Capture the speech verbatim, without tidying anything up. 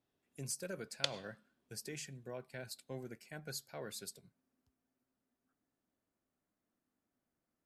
Instead of a tower, the station broadcast over the campus power system.